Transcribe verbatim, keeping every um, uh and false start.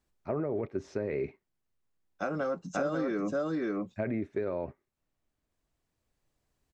I don't know what to say. I don't know what to tell you. Tell you. How do you feel?